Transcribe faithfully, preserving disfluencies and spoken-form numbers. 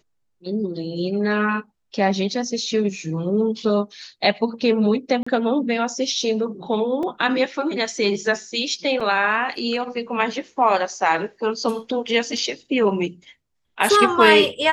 Menina, que a gente assistiu junto. É porque muito tempo que eu não venho assistindo com a minha família. Assim, eles assistem lá e eu fico mais de fora, sabe? Porque eu não sou muito de assistir filme. Acho que Sua mãe foi. e